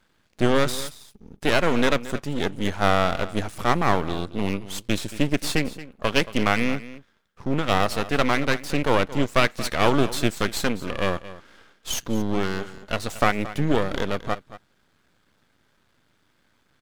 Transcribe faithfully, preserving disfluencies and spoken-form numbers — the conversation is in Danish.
Det er jo også, det er der jo netop fordi, at vi har, at vi har fremavlet nogle specifikke ting, og rigtig mange hunderacer. Det er der mange, der ikke tænker over, at de er jo faktisk avlet til for eksempel at skulle øh, altså fange dyr eller